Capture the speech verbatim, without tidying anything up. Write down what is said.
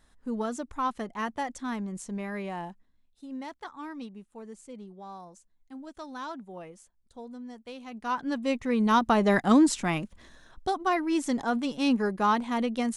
who was a prophet at that time in Samaria. He met the army before the city walls, and with a loud voice told them that they had gotten the victory not by their own strength, but by reason of the anger God had against